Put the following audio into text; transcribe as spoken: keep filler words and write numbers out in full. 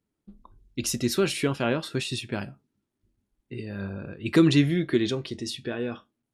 et que c'était soit je suis inférieur, soit je suis supérieur. Et, euh, et comme j'ai vu que les gens qui étaient supérieurs